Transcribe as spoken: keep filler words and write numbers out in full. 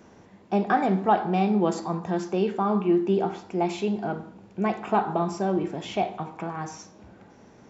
an unemployed man was on Thursday found guilty of slashing a nightclub bouncer with a shard of glass